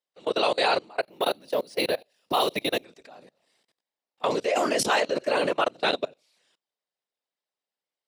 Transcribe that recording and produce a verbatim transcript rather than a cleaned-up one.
முதல்ல அவங்க யாரும் மறக்க மறந்துச்சு, அவங்க செய்யற பாவத்துக்கு இணங்கிறதுக்காக அவங்க தேவனுடைய சாயல் இருக்கிறாங்கன்னு மறந்துட்டாங்க.